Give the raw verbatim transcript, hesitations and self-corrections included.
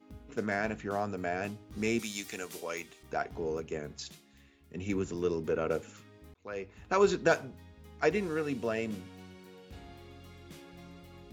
the man, if you're on the man, maybe you can avoid that goal against. And he was a little bit out of play. That was that. I didn't really blame